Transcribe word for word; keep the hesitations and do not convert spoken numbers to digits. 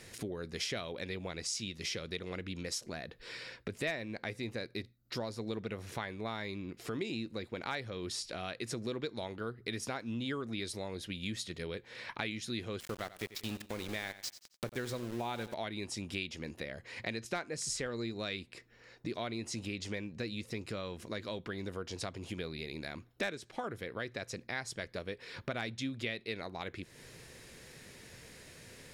for the show, and they want to see the show. They don't want to be misled. But then I think that it draws a little bit of a fine line for me. Like when I host, uh, it's a little bit longer. It is not nearly as long as we used to do it. I usually host for about fifteen, twenty max, but there's a lot of audience engagement there. And it's not necessarily like the audience engagement that you think of, like, oh, bringing the virgins up and humiliating them. That is part of it, right? That's an aspect of it. But I do get in a lot of people